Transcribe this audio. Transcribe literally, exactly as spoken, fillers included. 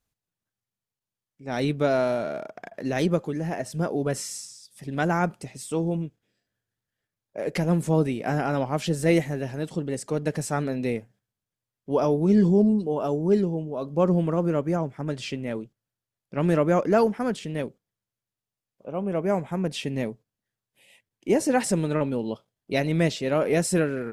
لعيبة لعيبة كلها اسماء وبس، في الملعب تحسهم كلام فاضي. انا انا ما اعرفش ازاي احنا ده هندخل بالسكواد ده كاس عالم انديه. واولهم واولهم واكبرهم رامي ربيعه ومحمد الشناوي. رامي ربيعه، لا، ومحمد الشناوي. رامي ربيعه ومحمد الشناوي. ياسر احسن من رامي والله. يعني ماشي، را- ياسر